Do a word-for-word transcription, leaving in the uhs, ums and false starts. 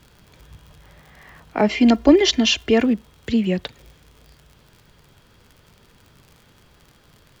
афина помнишь наш первый привет